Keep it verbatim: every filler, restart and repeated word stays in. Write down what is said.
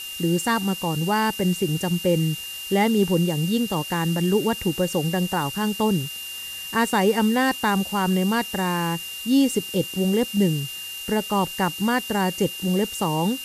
หรือทราบมาก่อนว่าเป็นสิ่งจำเป็นและมีผลอย่างยิ่งต่อการบรรลุวัตถุประสงค์ดังกล่าวข้างต้นอาศัยอำนาจตามความในมาตรายี่สิบเอ็ดวงเล็บหนึ่งประกอบกับมาตราเจ็ดวงเล็บสอง